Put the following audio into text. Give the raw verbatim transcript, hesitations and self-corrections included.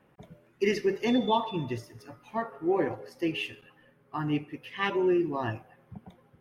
It is within walking distance of Park Royal station on the Piccadilly line.